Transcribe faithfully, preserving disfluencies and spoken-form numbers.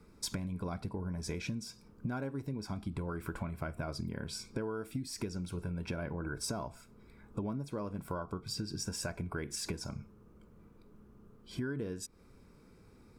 spanning galactic organizations, not everything was hunky-dory for twenty-five thousand years. There were a few schisms within the Jedi Order itself. The one that's relevant for our purposes is the Second Great Schism. Here it is.